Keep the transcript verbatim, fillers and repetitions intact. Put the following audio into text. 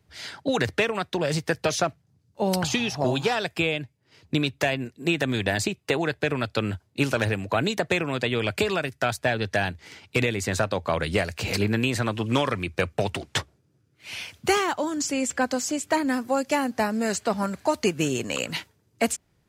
Uudet perunat tulee sitten tuossa syyskuun jälkeen. Nimittäin niitä myydään sitten. Uudet perunat on Iltalehden mukaan niitä perunoita, joilla kellarit taas täytetään edellisen satokauden jälkeen. Eli ne niin sanotut normipotut. Tämä on siis, kato, siis tänään voi kääntää myös tuohon kotiviiniin. Et